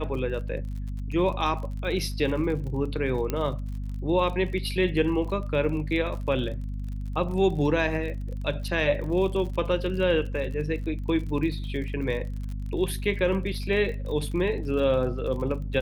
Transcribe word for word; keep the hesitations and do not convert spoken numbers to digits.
बोला जाता है। जो आप इस जन्म में भुगत रहे हो ना, वो आपने पिछले जन्मों का कर्म का फल है। अब वो बुरा है अच्छा है वो तो पता चल जाता है। जैसे कोई कोई बुरी सिचुएशन में है तो उसके कर्म पिछले उसमें मतलब